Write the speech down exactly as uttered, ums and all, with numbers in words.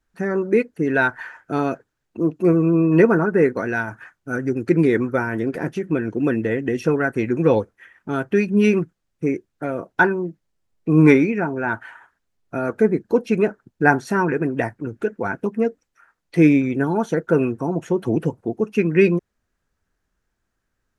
Theo anh biết thì là ờ, ừ, ừ, nếu mà nói về gọi là ờ, dùng kinh nghiệm và những cái achievement của mình để để show ra thì đúng rồi. Ờ, tuy nhiên thì ờ, anh nghĩ rằng là ờ, cái việc coaching á, làm sao để mình đạt được kết quả tốt nhất thì nó sẽ cần có một số thủ thuật của coaching riêng.